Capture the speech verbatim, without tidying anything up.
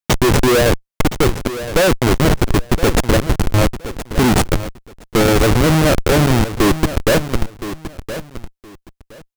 Возможно, он